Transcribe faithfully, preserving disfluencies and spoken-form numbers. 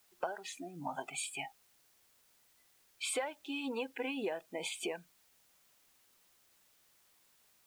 парусной молодости. Всякие неприятности.